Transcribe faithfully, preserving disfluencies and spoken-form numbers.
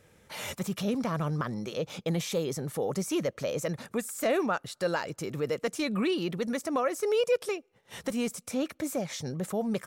But he came down on Monday in a chaise and four to see the place, and was so much delighted with it that he agreed with Mister Morris immediately that he is to take possession before Michaelmas.